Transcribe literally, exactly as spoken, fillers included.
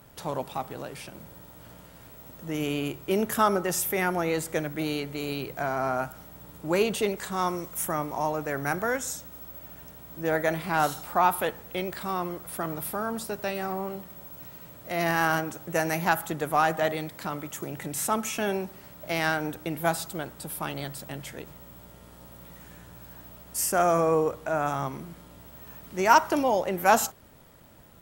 total population. The income of this family is going to be the uh, wage income from all of their members. They're going to have profit income from the firms that they own. And then they have to divide that income between consumption and investment to finance entry. So um, the optimal investment